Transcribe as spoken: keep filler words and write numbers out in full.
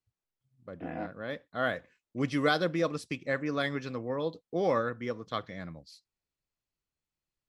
by doing yeah. that, right? All right. Would you rather be able to speak every language in the world or be able to talk to animals?